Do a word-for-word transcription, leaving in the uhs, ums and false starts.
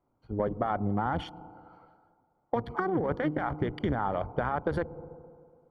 vagy bármi mást, ott már volt egy játékkínálat. Tehát ezek